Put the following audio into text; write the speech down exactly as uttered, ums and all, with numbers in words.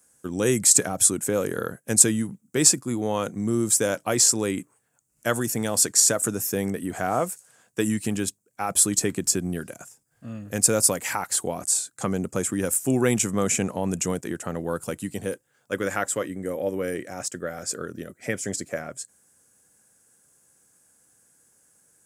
legs to absolute failure. And so you basically want moves that isolate everything else except for the thing that you have, that you can just absolutely take it to near death. Mm. And so that's like hack squats come into place where you have full range of motion on the joint that you're trying to work. Like you can hit, like with a hack squat, you can go all the way ass to grass or, you know, hamstrings to calves.